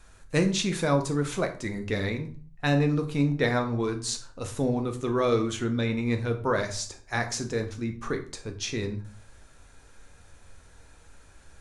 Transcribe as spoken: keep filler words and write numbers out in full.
Then she fell to reflecting again, and in looking downwards, a thorn of the rose remaining in her breast accidentally pricked her chin.